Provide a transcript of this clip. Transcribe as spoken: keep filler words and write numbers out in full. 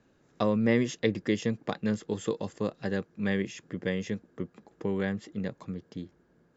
our marriage education partners also offer other marriage preparation programmes in the community